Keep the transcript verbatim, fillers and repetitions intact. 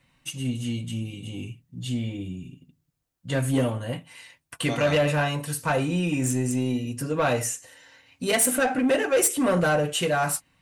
de, de, de, de, de, de avião, né? Porque para Aham. viajar entre os países e, e tudo mais. E essa foi a primeira vez que mandaram eu tirar as